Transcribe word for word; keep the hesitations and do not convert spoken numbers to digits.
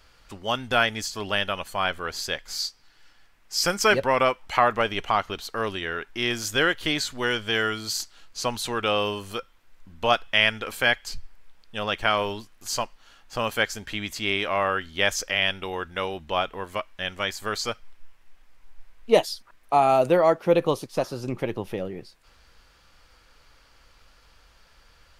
the one die needs to land on a five or a six. Since I yep. brought up Powered by the Apocalypse earlier, is there a case where there's some sort of but and effect? You know, like how some some effects in P B T A are yes and or no but or and vice versa? Yes. Uh, there are critical successes and critical failures.